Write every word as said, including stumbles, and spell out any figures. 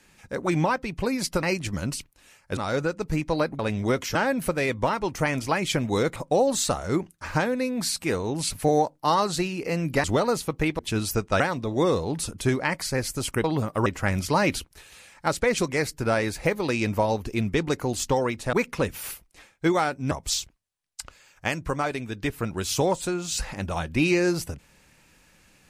We might be pleased to engagements, as know that the people at Welling Workshop, known for their Bible translation work, also honing skills for Aussie engagement, as well as for people that they around the world to access the script or retranslate. Our special guest today is heavily involved in biblical storytelling, Wycliffe, who are NOPS, and promoting the different resources and ideas that